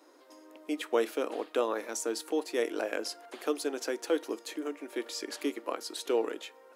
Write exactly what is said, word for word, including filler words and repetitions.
Each wafer or die has those forty-eight layers and comes in at a total of two hundred fifty-six gigabytes of storage.